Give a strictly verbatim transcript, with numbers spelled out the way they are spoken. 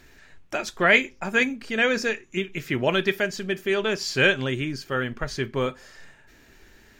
That's great. I think, you know, as a, if you want a defensive midfielder, certainly he's very impressive. But